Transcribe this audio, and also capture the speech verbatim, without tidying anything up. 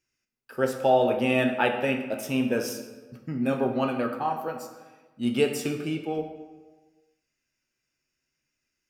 Chris Paul, again, I think a team that's number one in their conference, you get two people,